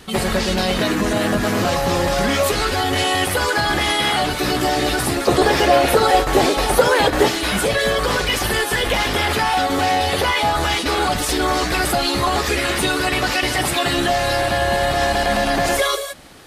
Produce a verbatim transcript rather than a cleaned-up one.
気づかせない何もないままのライフをそうだねそうだねあなたが誰もすることだからそうやってそうやって自分をごまかし続けて Fly away Fly away もう私の方からサインを送る強がりばかりじゃ疲れるな